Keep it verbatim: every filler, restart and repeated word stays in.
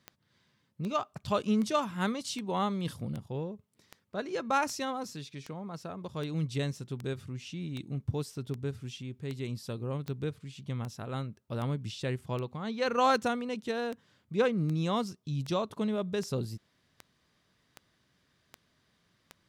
نگاه تا اینجا همه چی با هم میخونه خب، ولی یه بحثی هم هستش که شما مثلا بخوای اون جنس تو بفروشی، اون پست تو بفروشی، پیج اینستاگرام تو بفروشی که مثلا آدمای بیشتری فالو کنن، یه راهت هم اینه که بیای نیاز ایجاد کنی و بسازی.